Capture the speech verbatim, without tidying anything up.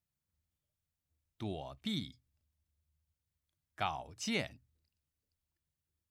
躲避、稿件、